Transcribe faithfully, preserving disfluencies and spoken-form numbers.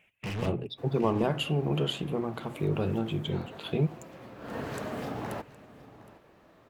Man ich finde, man merkt schon den Unterschied, wenn man Kaffee oder Energydrink trinkt.